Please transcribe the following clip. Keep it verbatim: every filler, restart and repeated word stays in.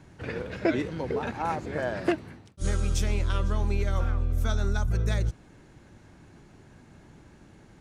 Beat him on my iPad. Mary Jane, I'm Romeo. Fell in love with that.